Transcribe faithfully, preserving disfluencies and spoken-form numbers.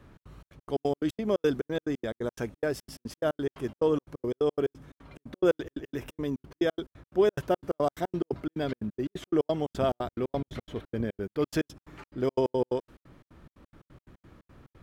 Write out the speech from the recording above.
como lo hicimos del primer día, que las actividades esenciales, que todos los proveedores, que todo el, el esquema industrial pueda estar trabajando plenamente, y eso lo vamos a, lo vamos a sostener. Entonces, lo,